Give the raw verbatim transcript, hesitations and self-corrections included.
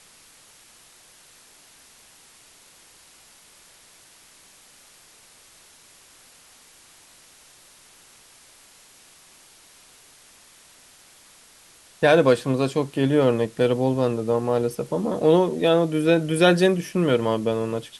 Yani başımıza çok geliyor, örnekleri bol bende de maalesef, ama onu yani düze, düzeleceğini düşünmüyorum abi ben onun, açıkçası.